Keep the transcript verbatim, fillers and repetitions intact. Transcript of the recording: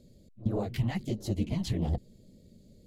You are connected to the internet.